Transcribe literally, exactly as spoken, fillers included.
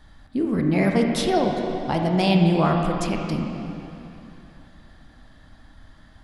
You were nearly killed by the man you are protecting.